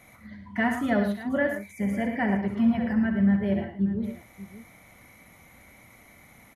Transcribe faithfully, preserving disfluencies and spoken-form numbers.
Casi a oscuras se acerca a la pequeña cama de madera y busca.